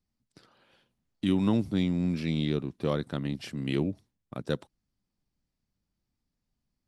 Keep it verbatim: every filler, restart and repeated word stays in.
Eu não tenho um dinheiro teoricamente meu, até porque